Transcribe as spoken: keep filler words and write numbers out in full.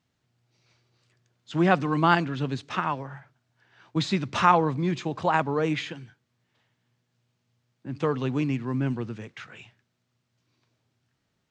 So we have the reminders of His power. We see the power of mutual collaboration. And thirdly, we need to remember the victory.